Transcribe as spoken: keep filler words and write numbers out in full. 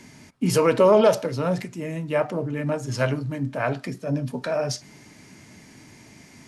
Y sobre todo las personas que tienen ya problemas de salud mental, que están enfocadas